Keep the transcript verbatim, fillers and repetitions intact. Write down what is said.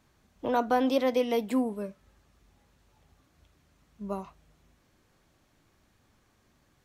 Una bandiera della Juve. Boh.